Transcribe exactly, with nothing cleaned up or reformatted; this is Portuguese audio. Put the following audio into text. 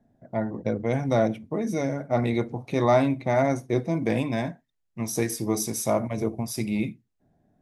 É verdade. Pois é, amiga, porque lá em casa, eu também, né? Não sei se você sabe, mas eu consegui.